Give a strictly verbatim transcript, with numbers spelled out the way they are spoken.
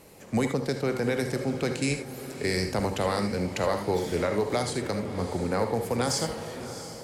Muy contento de tener este punto aquí. Eh, estamos trabajando en un trabajo de largo plazo y mancomunado con FONASA.